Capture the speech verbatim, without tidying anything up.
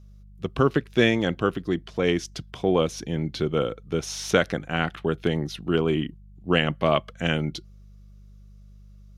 the perfect thing and perfectly placed to pull us into the the second act where things really ramp up. And